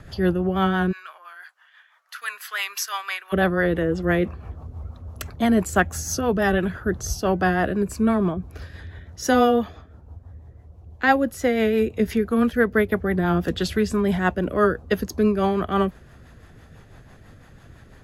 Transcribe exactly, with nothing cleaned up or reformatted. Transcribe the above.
You're the one, or twin flame soulmate, whatever it is, right? And it sucks so bad and it hurts so bad, and it's normal. So I would say if you're going through a breakup right now, if it just recently happened, or if it's been going on a